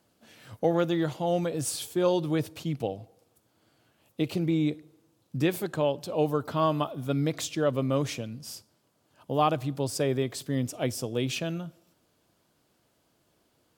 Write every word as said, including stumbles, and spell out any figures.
or whether your home is filled with people, it can be difficult to overcome the mixture of emotions. A lot of people say they experience isolation.